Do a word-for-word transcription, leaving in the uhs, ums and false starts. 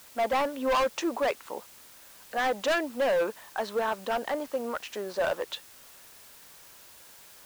Madame, you are too grateful, and I don't know as we have done anything much to deserve it.